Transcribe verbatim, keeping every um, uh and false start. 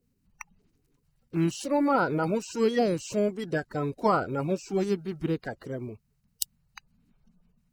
Nsoroma a n'ahosuo yɛ nson bi da kanko a n'ahosuo yɛ bibire kakra mu.